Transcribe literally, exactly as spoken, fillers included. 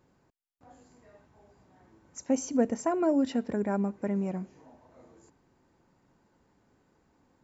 спасибо это самая лучшая программа по примерам